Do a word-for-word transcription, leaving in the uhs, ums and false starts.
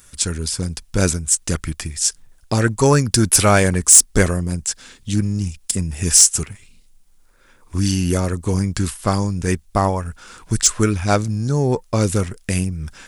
and peasants' deputies are going to try an experiment unique in history. We are going to found a power which will have no other aim